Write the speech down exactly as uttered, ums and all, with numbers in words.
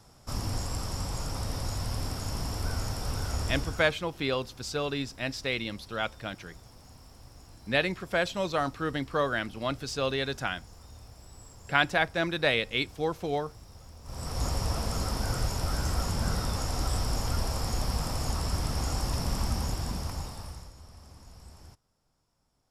and professional fields, facilities, and stadiums throughout the country. Netting professionals are improving programs one facility at a time. Contact them today at eight four four,